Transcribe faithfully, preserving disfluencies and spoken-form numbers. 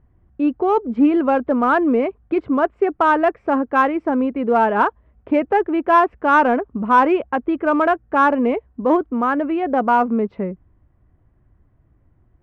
इकोप झील वर्तमान में किछु मत्स्यपालक सहकारी समिति द्वारा खेतक विकास कारण भारी अतिक्रमणक कारणेँ बहुत मानवीय दबाव में छै।